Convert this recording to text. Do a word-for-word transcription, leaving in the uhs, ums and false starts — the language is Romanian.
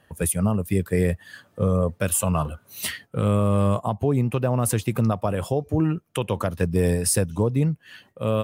profesională, fie că e uh, personală. Uh, apoi, întotdeauna să știi când apare hopul, tot o carte de Seth Godin. Uh,